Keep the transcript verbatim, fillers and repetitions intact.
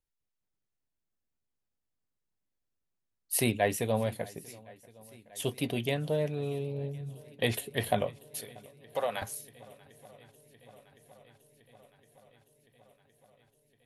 Sí, la hice como ejercicio. Sustituyendo el, el, el jalón. Sí. Pronas.